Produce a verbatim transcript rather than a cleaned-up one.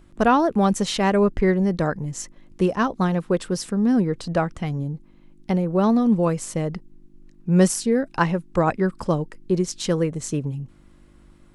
But all at once a shadow appeared in the darkness, the outline of which was familiar to D'Artagnan, and a well-known voice said, "Monsieur, I have brought your cloak. It is chilly this evening."